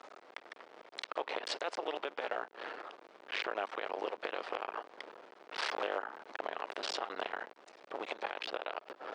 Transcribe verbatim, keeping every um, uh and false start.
Okay, so that's a little bit better. Sure enough, we have a little bit of uh, flare coming off the sun there, but we can patch that up.